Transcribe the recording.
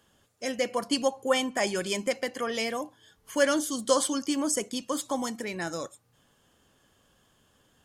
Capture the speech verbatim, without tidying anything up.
El Deportivo Cuenca y Oriente Petrolero fueron sus dos últimos equipos como entrenador.